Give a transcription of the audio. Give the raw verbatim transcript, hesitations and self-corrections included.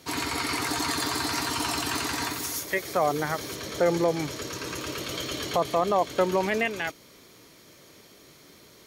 เช็คสอนนะครับเติมลมถอดสอนออกเติมลมให้แน่นนะครับ